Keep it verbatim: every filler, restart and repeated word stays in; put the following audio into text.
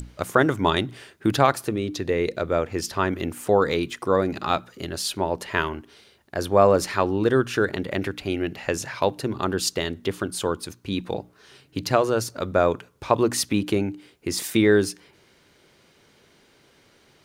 a friend of mine who talks to me today about his time in four H growing up in a small town, as well as how literature and entertainment has helped him understand different sorts of people. He tells us about public speaking, his fears,